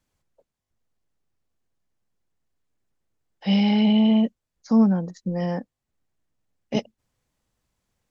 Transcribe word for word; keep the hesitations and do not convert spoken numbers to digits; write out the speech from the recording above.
へえ、そうなんですね。え、